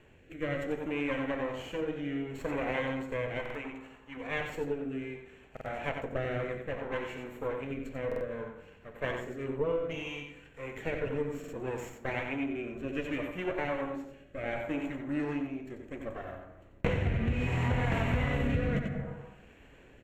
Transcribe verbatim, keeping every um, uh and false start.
You guys with me, I'm going to show you some of the items that I think you absolutely uh, have to buy in preparation for any type of uh, crisis. It won't be a comprehensive list by any means. It'll just be a few items that I think you really need to think about.